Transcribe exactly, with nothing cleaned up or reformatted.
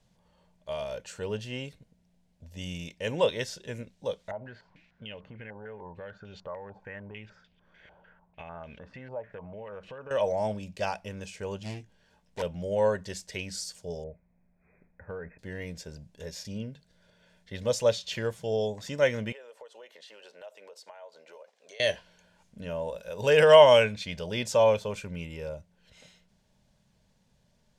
uh, trilogy. The and look, it's and look. I'm just you know keeping it real with regards to the Star Wars fan base. Um, it seems like the more the further along we got in this trilogy, the more distasteful her experience has has seemed. She's much less cheerful. It seemed like in the beginning of The Force Awakens, she was just nothing but smiles and joy. Yeah. You know, later on, she deletes all her social media.